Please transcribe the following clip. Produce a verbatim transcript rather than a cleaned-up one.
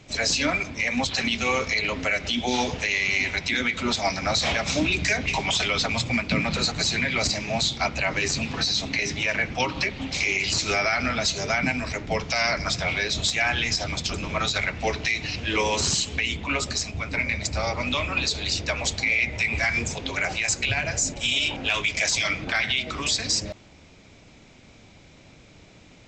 Hemos tenido el operativo de retiro de vehículos abandonados en vía pública. Como se los hemos comentado en otras ocasiones, lo hacemos a través de un proceso que es vía reporte. El ciudadano, la ciudadana nos reporta a nuestras redes sociales, a nuestros números de reporte, los vehículos que se encuentran en estado de abandono. Les solicitamos que tengan fotografías claras y la ubicación, calle y cruces.